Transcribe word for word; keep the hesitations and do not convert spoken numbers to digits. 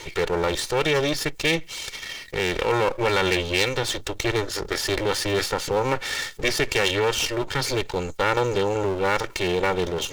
pero la historia dice que, eh, o, lo, o la leyenda, si tú quieres decirlo así de esta forma, dice que a George Lucas le contaron de un lugar que era de los